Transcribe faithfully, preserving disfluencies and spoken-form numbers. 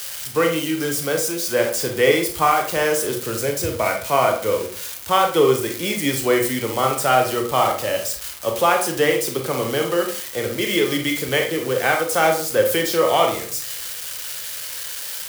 Bringing you this message that today's podcast is presented by Podgo. Podgo is the easiest way for you to monetize your podcast. Apply today to become a member and immediately be connected with advertisers that fit your audience.